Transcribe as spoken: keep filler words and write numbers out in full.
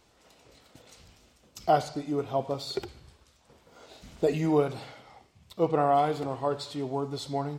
ask that you would help us, that you would open our eyes and our hearts to your word this morning,